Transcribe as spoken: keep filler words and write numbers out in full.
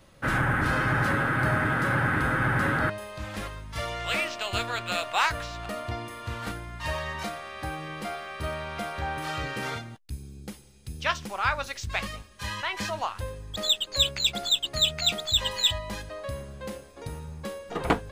Please deliver the box. Just what I was expecting. Thanks a lot.